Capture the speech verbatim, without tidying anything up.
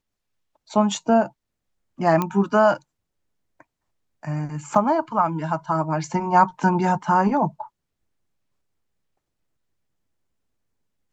Sonuçta yani burada e, sana yapılan bir hata var. Senin yaptığın bir hata yok.